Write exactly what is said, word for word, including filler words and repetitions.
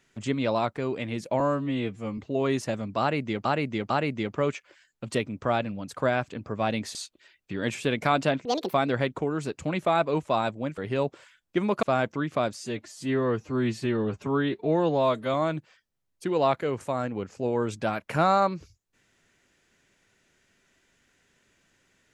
Jimmy Alaco and his army of employees have embodied the embodied the embodied the approach of taking pride in one's craft and providing. If you're interested in content, you can find their headquarters at twenty-five oh five Winfrey Hill. Give them a call, five three five six, zero three zero three, or log on to alaco fine wood floors dot com.